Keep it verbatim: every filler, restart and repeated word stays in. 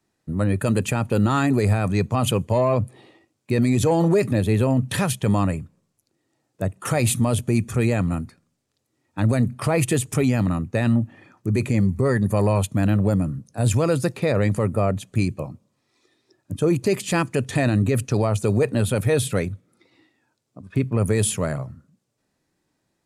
When we come to chapter nine, we have the Apostle Paul giving his own witness, his own testimony, that Christ must be preeminent. And when Christ is preeminent, then we became burdened for lost men and women, as well as the caring for God's people. And so he takes chapter ten and gives to us the witness of history of the people of Israel.